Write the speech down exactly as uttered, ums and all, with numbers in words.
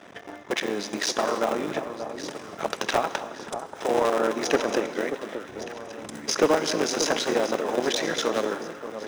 which is the star value up at the top for these different things, right? Skilled artisan is essentially another overseer, so another